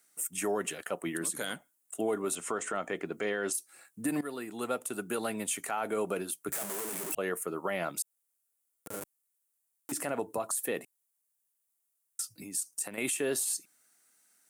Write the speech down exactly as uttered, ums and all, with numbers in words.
Georgia a couple years okay. ago. Floyd was a first-round pick of the Bears. Didn't really live up to the billing in Chicago, but has become a really good player for the Rams. He's kind of a Bucs fit. He's tenacious.